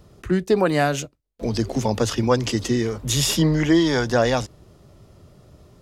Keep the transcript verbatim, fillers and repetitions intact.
Plus témoignage. On découvre un patrimoine qui était dissimulé derrière